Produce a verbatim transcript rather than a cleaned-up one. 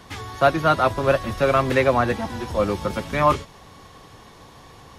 साथ ही साथ आपको मेरा इंस्टाग्राम मिलेगा, वहाँ जाके आप मुझे फॉलो कर सकते हैं। और